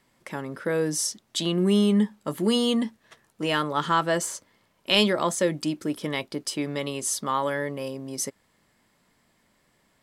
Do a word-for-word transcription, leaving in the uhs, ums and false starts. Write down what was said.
Counting Crows, Gene Ween of Ween, Leon LaHavas, and you're also deeply connected to many smaller name music.